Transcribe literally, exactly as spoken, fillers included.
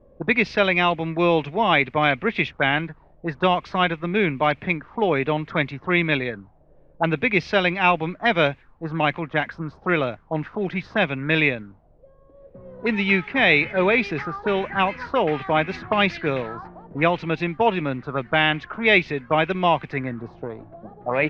The biggest selling album worldwide by a British band is Dark Side of the Moon by Pink Floyd on twenty-three million. And the biggest selling album ever is Michael Jackson's Thriller on forty-seven million. In the U K, Oasis are still outsold by the Spice Girls, the ultimate embodiment of a band created by the marketing industry. Oasis